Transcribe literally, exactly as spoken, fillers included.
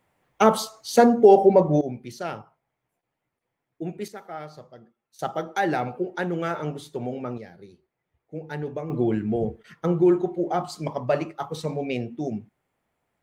Apps, saan po ako mag-uumpisa? Umpisa ka sa pag sa pag-alam kung ano nga ang gusto mong mangyari. Kung ano bang goal mo. Ang goal ko po, apps, makabalik ako sa momentum.